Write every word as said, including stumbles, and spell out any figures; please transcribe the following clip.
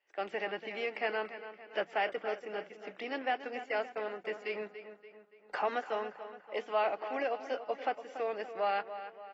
das Ganze relativieren können. Der zweite Platz in der Disziplinenwertung ist herausgekommen und deswegen kann man sagen, es war eine coole Abfahrtssaison, es war